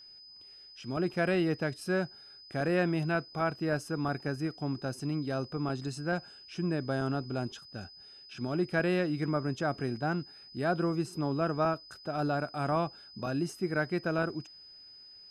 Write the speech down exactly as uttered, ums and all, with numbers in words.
Shimoliy Koreya yetakchisi Koreya Mehnat partiyasi markaziy qo'mitasining yalpi majlisida shunday bayonot bilan chiqdi. Shimoliy Koreya yigirma birinchi apreldan yadroviy sinovlar va qit'alararo ballistik raketalar